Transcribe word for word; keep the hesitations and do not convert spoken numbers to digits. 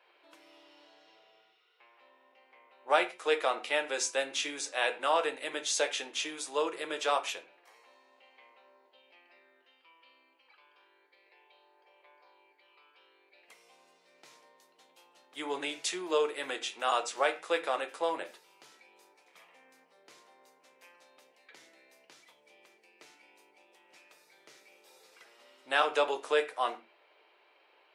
Right-click on canvas, then choose Add Node in Image section, choose Load Image option. You will need two load image nodes. Right-click on it, clone it. Now double-click on